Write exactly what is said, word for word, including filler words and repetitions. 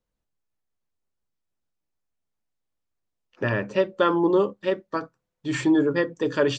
Evet, hep ben bunu hep bak düşünürüm, hep de karıştırırım.